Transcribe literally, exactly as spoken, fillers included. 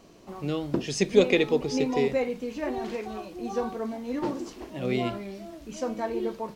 Non, je ne sais plus mais, à quelle époque mais c'était. Mon père était jeune, enfin, ils ont promené l'ours. Ah oui. Ils sont allés le porter.